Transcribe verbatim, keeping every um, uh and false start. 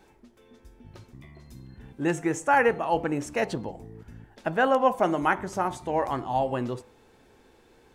Let's get started by opening Sketchable, available from the Microsoft Store on all Windows.